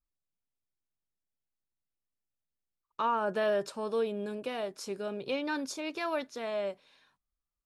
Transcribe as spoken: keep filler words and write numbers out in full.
아, 네. 저도 있는 게 지금 일 년 칠 개월째